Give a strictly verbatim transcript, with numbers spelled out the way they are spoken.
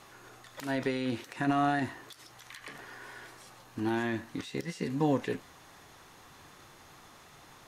Maybe, can I? No, you see this is more to